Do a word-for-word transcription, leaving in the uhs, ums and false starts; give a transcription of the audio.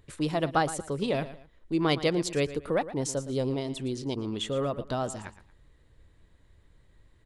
If we had a bicycle here, we might demonstrate the correctness of the young man's reasoning, Monsieur Robert Darzac.